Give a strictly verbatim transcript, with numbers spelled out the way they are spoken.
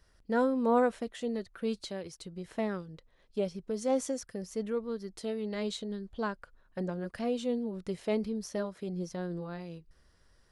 No more affectionate creature is to be found, yet he possesses considerable determination and pluck, and on occasion will defend himself in his own way.